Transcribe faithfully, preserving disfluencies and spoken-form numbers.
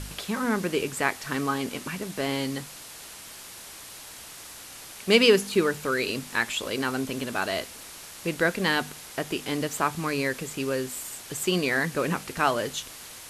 I can't remember the exact timeline. It might have been, maybe it was two or three, actually, now that I'm thinking about it. We'd broken up at the end of sophomore year because he was a senior going off to college.